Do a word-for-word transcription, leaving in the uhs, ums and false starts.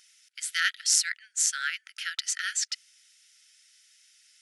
Is that a certain sign? The Countess asked.